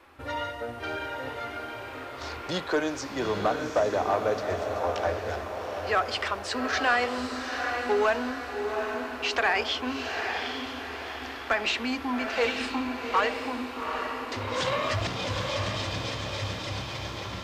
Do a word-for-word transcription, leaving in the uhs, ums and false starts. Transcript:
Wie können Sie Ihrem Mann bei der Arbeit helfen, Frau Teitner? Ja, ich kann zuschneiden, bohren, streichen, beim Schmieden mithelfen, halten.